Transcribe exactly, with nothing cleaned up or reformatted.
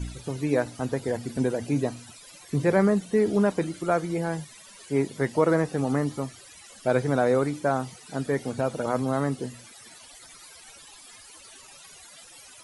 estos días antes que la quiten de taquilla. Sinceramente, una película vieja que recuerdo en este momento, para ver si me la veo ahorita antes de comenzar a trabajar nuevamente.